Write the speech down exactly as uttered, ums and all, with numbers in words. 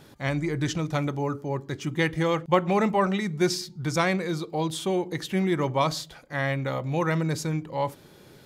and the additional Thunderbolt port that you get here. But more importantly, this design is also extremely robust and uh, more reminiscent of